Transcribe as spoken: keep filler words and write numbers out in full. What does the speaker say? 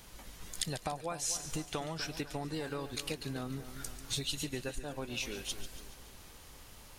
La paroisse d'Étanges dépendait alors de Cattenom, pour ce qui était des affaires religieuses.